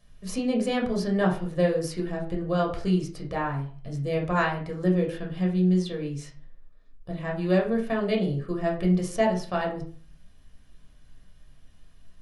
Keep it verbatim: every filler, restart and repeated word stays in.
I've seen examples enough of those who have been well pleased to die, as thereby delivered from heavy miseries. But have you ever found any who have been dissatisfied with